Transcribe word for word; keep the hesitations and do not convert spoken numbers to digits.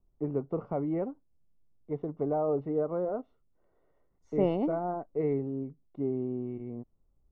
el doctor Javier, que es el pelado de silla de ruedas. Sí. Está el que